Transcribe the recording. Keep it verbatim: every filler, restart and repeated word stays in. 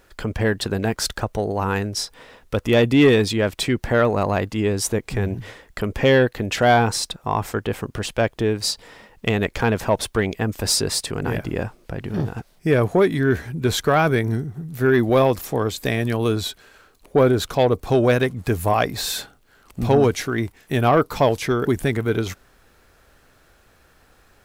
compared to the next couple lines. But the idea is you have two parallel ideas that can mm-hmm. compare, contrast, offer different perspectives, and it kind of helps bring emphasis to an yeah. idea by doing mm. that. Yeah, what you're describing very well for us, Daniel, is what is called a poetic device. Mm-hmm. Poetry, in our culture, we think of it as